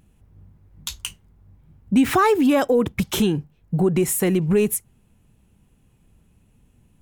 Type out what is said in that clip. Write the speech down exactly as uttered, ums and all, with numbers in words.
di five year old pikin go dey celebrate